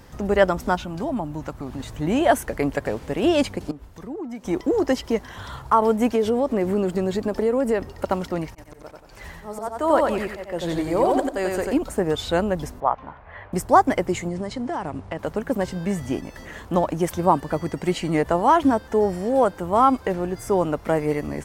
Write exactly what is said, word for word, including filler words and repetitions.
Чтобы рядом с нашим домом был такой, значит, лес, какая-нибудь такая вот речка, какие-нибудь прудики, уточки. А вот дикие животные вынуждены жить на природе, потому что у них нет выбора. Но зато их экожилье достается им совершенно бесплатно. Бесплатно это еще не значит даром, это только значит без денег. Но если вам по какой-то причине это важно, то вот вам эволюционно проверенные